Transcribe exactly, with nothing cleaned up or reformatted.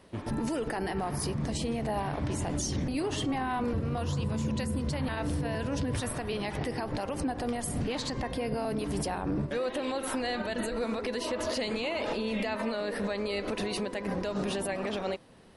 Wulkan emocji, to się nie da opisać. Już miałam możliwość uczestniczenia w różnych przedstawieniach tych autorów, natomiast jeszcze takiego nie widziałam. Było to mocne, bardzo głębokie doświadczenie i dawno chyba nie poczuliśmy tak dobrze zaangażowanych.